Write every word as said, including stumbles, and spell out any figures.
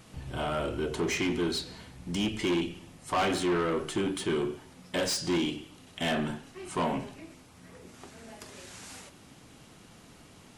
Uh, the Toshiba's D P five zero two two S D M phone.